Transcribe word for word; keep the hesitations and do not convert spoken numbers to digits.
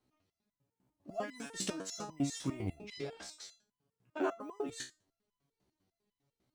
Why do you have to start suddenly screaming? She asks. I'm not remoting.